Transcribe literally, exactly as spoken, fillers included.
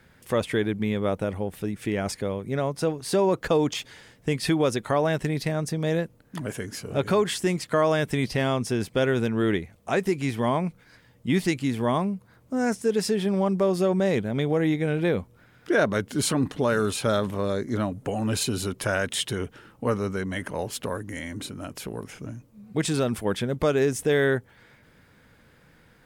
frustrated me about that whole fiasco. You know, so so a coach thinks, who was it, Karl Anthony Towns who made it? I think so. A yeah. coach thinks Karl Anthony Towns is better than Rudy. I think he's wrong. You think he's wrong. Well, that's the decision one bozo made. I mean, what are you going to do? Yeah, but some players have, uh, you know, bonuses attached to whether they make all-star games and that sort of thing. Which is unfortunate, but is there